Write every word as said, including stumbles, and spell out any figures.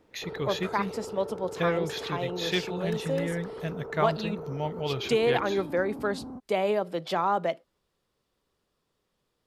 Mexico or City, practice multiple times tying your civil engineering and accounting, what you among other did subjects. On your very first day of the job at